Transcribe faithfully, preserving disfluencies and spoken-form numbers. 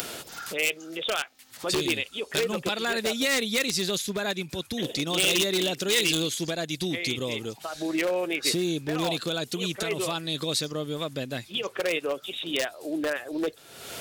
Eh, insomma, voglio sì, dire, io credo per non che parlare di ieri, ieri si sono superati un po' tutti, no? Ieri, Tra ieri e l'altro ieri si sono superati tutti, eh, proprio. Fa Burioni, sì, sì Burioni quella twittano, credo, fanno cose proprio, vabbè, dai. Io credo ci sia un, un